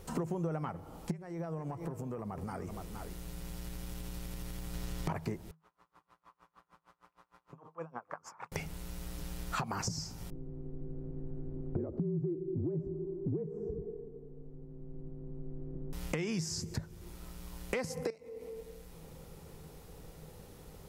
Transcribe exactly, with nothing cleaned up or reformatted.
profundo de la mar. ¿Quién ha llegado a lo más profundo de la mar? Nadie. Para que no puedan alcanzarte. Jamás. Pero aquí dice west, west. E east. Este